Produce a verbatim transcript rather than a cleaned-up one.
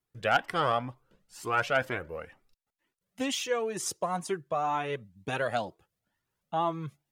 dot com slash iFanboy. This show is sponsored by BetterHelp. Um,